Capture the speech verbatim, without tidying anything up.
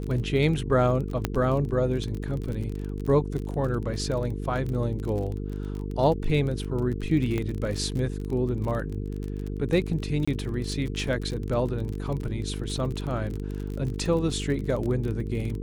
when James Brown of Brown Brothers and Company broke the corner by selling five million gold. All payments were repudiated by Smith, Gould, and Martin, but they continued to receive checks at Belden and Companies for some time until the Street got wind of the game